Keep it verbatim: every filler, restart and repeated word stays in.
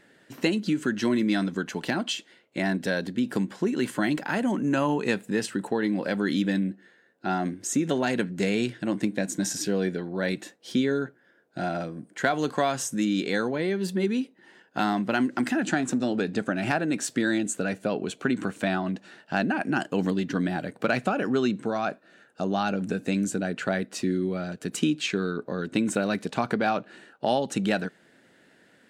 Thank you for joining me on the virtual couch. And uh, to be completely frank, I don't know if this recording will ever even um, see the light of day. I don't think that's necessarily the right here. Uh, travel across the airwaves, maybe. Um, but I'm I'm kind of trying something a little bit different. I had an experience that I felt was pretty profound, uh, not not overly dramatic, but I thought it really brought a lot of the things that I try to uh, to teach or or things that I like to talk about all together.